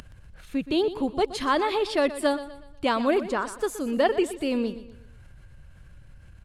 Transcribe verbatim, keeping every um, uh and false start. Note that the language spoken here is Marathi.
फिटिंग खूपच छान आहे शर्टचं. त्यामुळे जास्त सुंदर दिसतेय मी.